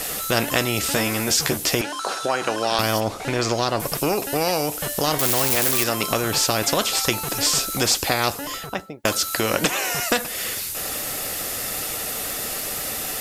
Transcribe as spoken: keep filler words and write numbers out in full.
than anything, and this could take quite a while. And there's a lot of oh, oh, a lot of annoying enemies on the other side. So let's just take this this path. I think that's good.